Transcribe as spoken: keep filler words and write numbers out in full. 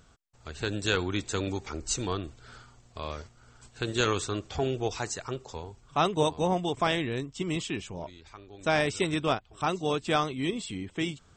현재 우리 정부 방침은 어, 현재로서는 통보하지 않고 韩国国防部发言人金明世说，在现阶段，韩国将允许飞